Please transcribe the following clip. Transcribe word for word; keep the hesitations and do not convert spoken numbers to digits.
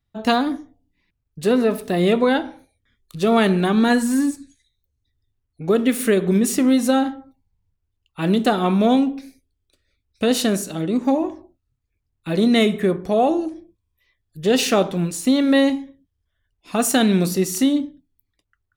Joseph Tayebwa, Joan Namazi, Godfrey Gumisiriza, Anita Among, Patience Aliho, Aline Ikwe Paul, Joshua Tumusime, Hassan Musisi,